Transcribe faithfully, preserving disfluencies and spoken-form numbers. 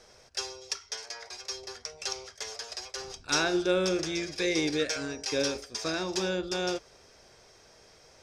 I love you, baby, I got for our love.